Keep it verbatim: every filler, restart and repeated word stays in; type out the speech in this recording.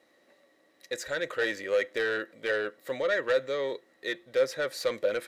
it's kind of crazy. Like, they're, they're, from what I read, though, it does have some benefits